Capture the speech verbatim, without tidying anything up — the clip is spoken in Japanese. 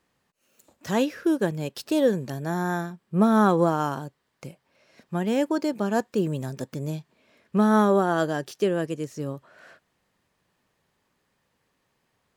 台風がね、来てるんだな。まあわーって。まあ、英語でバラって意味なんだってね。まあわーが来てるわけですよ。